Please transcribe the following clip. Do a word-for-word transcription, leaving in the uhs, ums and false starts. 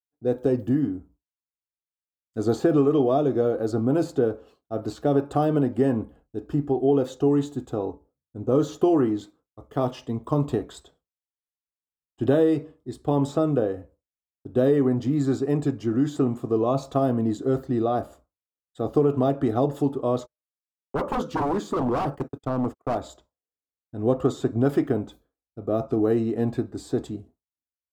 that they do. As I said a little while ago, as a minister, I've discovered time and again that people all have stories to tell, and those stories are couched in context. Today is Palm Sunday, the day when Jesus entered Jerusalem for the last time in his earthly life. So I thought it might be helpful to ask, what was Jerusalem like at the time of Christ? And what was significant about the way he entered the city?